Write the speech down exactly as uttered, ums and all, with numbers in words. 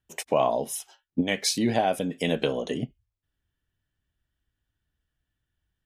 twelve. Nix, you have an inability.